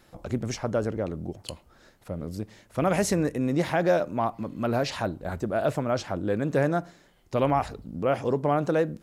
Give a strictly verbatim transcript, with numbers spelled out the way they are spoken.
اكيد مفيش حد عايز يرجع للجوع صح فاهم قصدي. فانا بحس ان ان دي حاجه ما لهاش حل، يعني هتبقى قفه ما لهاش حل، لان انت هنا طالما رايح اوروبا معناها انت لعيب